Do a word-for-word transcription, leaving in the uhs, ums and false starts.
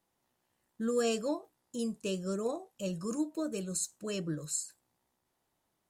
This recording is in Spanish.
Luego integró el Grupo de los Pueblos.